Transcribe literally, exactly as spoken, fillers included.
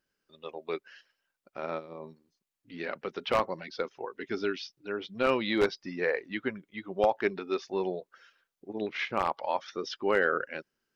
in the middle, but um, yeah, but the chocolate makes up for it because there's there's no U S D A. You can you can walk into this little little shop off the square and